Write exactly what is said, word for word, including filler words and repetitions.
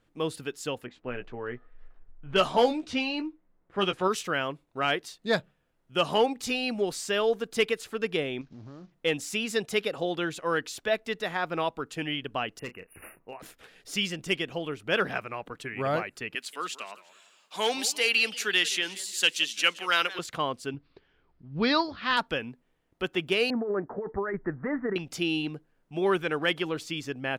most of it's self-explanatory. The home team for the first round, right? Yeah. The home team will sell the tickets for the game, mm-hmm. and season ticket holders are expected to have an opportunity to buy tickets. Well, season ticket holders better have an opportunity right. to buy tickets, first off. Home stadium traditions, such as Jump Around at Wisconsin, will happen, but the game will incorporate the visiting team more than a regular season matchup.